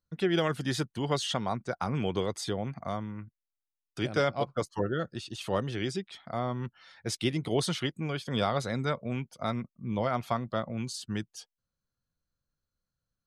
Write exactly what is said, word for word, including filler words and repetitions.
Danke wieder mal für diese durchaus charmante Anmoderation. Ähm, dritte Podcast-Folge. Ich, ich freue mich riesig. Ähm, es geht in großen Schritten Richtung Jahresende und ein Neuanfang bei uns mit